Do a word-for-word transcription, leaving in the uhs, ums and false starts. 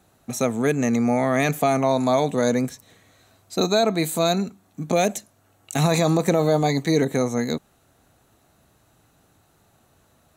I've written anymore and find all of my old writings. So that'll be fun, but like I'm looking over at my computer because I was like,